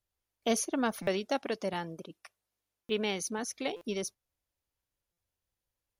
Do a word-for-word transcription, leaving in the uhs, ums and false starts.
És hermafrodita proteràndric: primer és mascle i després